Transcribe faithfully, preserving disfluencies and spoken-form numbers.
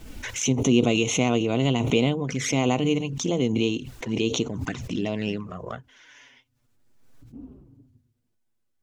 Siento que para que sea, para que valga la pena, como que sea larga y tranquila, tendría, tendríais que compartirla con alguien más, weón.